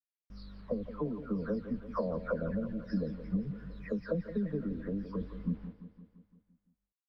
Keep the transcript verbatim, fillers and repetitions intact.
On trouve de résistance à la manipulation sont assez élevées aussi.